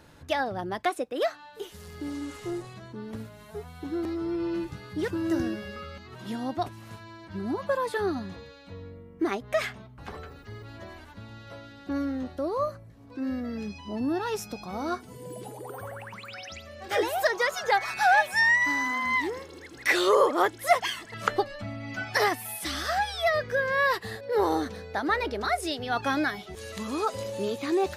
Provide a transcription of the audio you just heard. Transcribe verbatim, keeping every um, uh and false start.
今日は任せてよ。よっと。やば、ノーブラじゃん。まあいっか。うーんとうんオムライスとか。クソ女子じゃはず。こっつほっ、最悪。もう玉ねぎマジ意味わかんない。お、見た目可